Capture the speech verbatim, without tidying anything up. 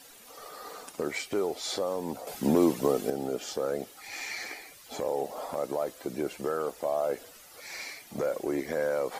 there's still some movement in this thing. So I'd like to just verify that we have